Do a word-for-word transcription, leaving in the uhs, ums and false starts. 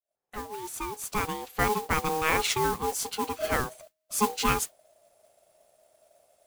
A recent study funded by the National Institute of Health suggests